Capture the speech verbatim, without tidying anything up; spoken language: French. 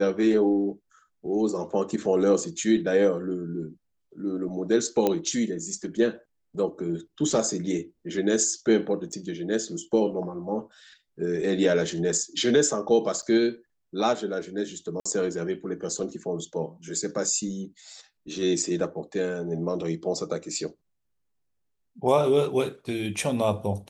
réservé aux, aux enfants qui font leurs études. D'ailleurs, le, le, le, le modèle sport-études, il existe bien. Donc, euh, tout ça, c'est lié. Jeunesse, peu importe le type de jeunesse, le sport, normalement, euh, est lié à la jeunesse. Jeunesse encore parce que l'âge de la jeunesse, justement, c'est réservé pour les personnes qui font le sport. Je ne sais pas si j'ai essayé d'apporter un élément de réponse à ta question. Ouais, ouais, ouais, tu, tu en as apporté